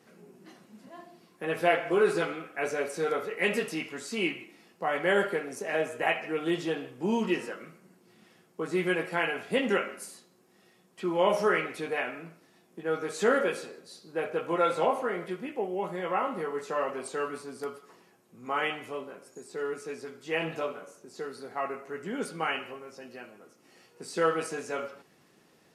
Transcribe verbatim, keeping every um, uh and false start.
And in fact, Buddhism, as a sort of entity perceived by Americans as that religion, Buddhism, was even a kind of hindrance to offering to them, you know, the services that the Buddha is offering to people walking around here, which are the services of mindfulness, the services of gentleness, the services of how to produce mindfulness and gentleness, the services of